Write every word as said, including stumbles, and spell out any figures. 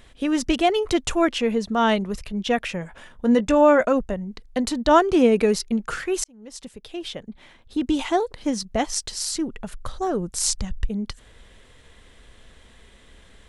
He was beginning to torture his mind with conjecture when the door opened, and to Don Diego's increasing mystification, he beheld his best suit of clothes step into